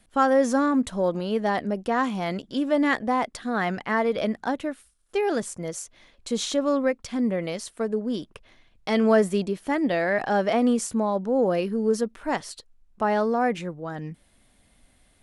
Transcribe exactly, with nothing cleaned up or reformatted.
Father Zahm told me that McGahan, even at that time, added an utter fearlessness to chivalric tenderness for the weak, and was the defender of any small boy who was oppressed by a larger one.